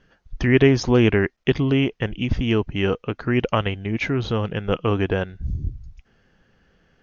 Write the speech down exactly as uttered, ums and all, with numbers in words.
Three days later, Italy and Ethiopia agreed on a neutral zone in the Ogaden.